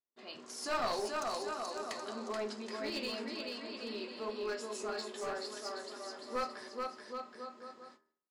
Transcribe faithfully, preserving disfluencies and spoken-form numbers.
paint. So, so, so, I'm going to be creating, reading, reading, vocalist slash guitarist, rook, rook, rook, rook, rook.